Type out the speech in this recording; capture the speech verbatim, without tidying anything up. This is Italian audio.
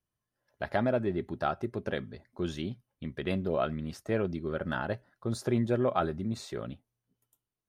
La Camera dei Deputati potrebbe, così, impedendo al Ministero di governare, costringerlo alle dimissioni.